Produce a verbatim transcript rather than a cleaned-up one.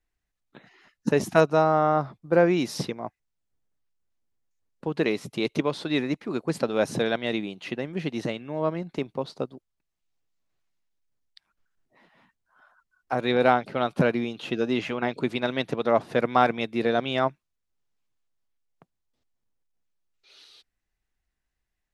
Sei stata bravissima. Potresti, e ti posso dire di più che questa doveva essere la mia rivincita, invece ti sei nuovamente imposta tu. Arriverà anche un'altra rivincita, dici, una in cui finalmente potrò affermarmi e dire la mia?